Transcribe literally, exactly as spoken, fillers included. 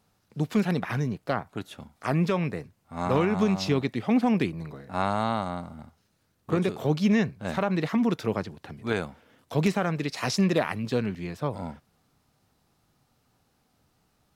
높은 산이 많으니까 그렇죠. 안정된 아. 넓은 지역에 또 형성돼 있는 거예요. 아. 그런데 그렇죠. 거기는 네. 사람들이 함부로 들어가지 못합니다. 왜요? 거기 사람들이 자신들의 안전을 위해서 어.